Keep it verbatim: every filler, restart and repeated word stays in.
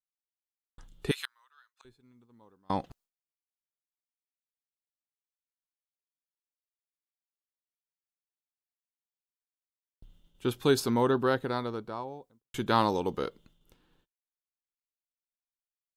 Take your motor and place it into the motor mount. Just place the motor bracket onto the dowel and push it down a little bit.